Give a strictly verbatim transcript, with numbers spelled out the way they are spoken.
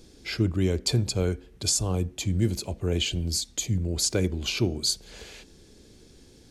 should Rio Tinto decide to move its operations to more stable shores.